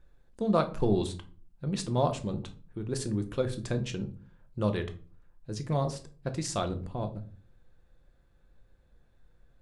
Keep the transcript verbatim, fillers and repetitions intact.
Thorndyke paused, and Mister Marchmont, who had listened with close attention, nodded as he glanced at his silent partner.